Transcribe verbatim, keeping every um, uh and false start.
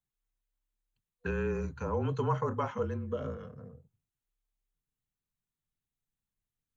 آه، هو متمحور بقى حوالين بقى.